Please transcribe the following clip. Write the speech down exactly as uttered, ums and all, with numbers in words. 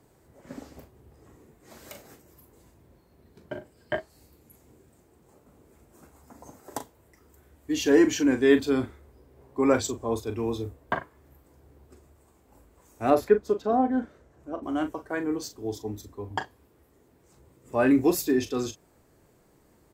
Wie ich ja eben schon erwähnte, Gulaschsuppe aus der Dose. Ja, es gibt so Tage, da hat man einfach keine Lust, groß rumzukochen. Vor allen Dingen wusste ich, dass ich